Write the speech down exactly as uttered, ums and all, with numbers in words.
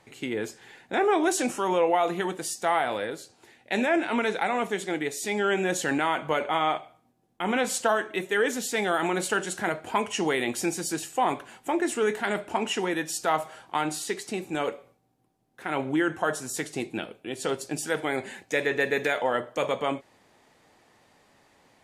key is. And I'm going to listen for a little while to hear what the style is. And then I'm going to, I don't know if there's going to be a singer in this or not, but uh, I'm going to start, if there is a singer, I'm going to start just kind of punctuating, since this is funk. Funk is really kind of punctuated stuff on sixteenth note, kind of weird parts of the sixteenth note. So it's instead of going da da da da da or a ba ba bum,